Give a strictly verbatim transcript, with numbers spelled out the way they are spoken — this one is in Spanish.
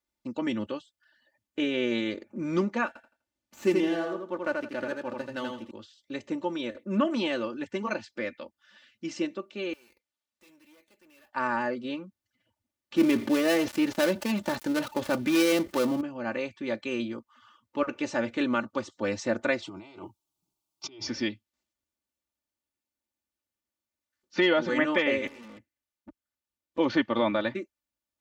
cinco minutos. Eh, nunca se me ha dado por practicar deportes náuticos. Les tengo miedo. No miedo, les tengo respeto. Y siento que tendría que tener a alguien que me pueda decir, ¿sabes qué? Estás haciendo las cosas bien, podemos mejorar esto y aquello. Porque sabes que el mar pues, puede ser traicionero. Sí, sí, sí. Sí, Bueno, básicamente. eh, Oh, sí, perdón, dale. sí,